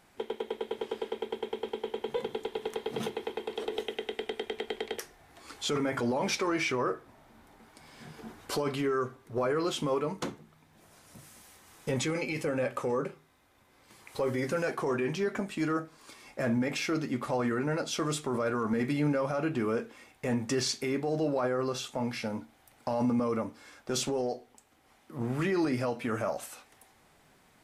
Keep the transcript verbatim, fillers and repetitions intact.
So to make a long story short, plug your wireless modem into an Ethernet cord, plug the Ethernet cord into your computer, and make sure that you call your internet service provider, or maybe you know how to do it, and disable the wireless function on the modem. This will really help your health.